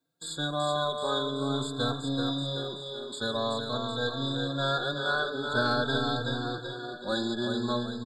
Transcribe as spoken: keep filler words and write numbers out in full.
صراط المستقيم صراط الذين أنعمت عليهم غير المغضوب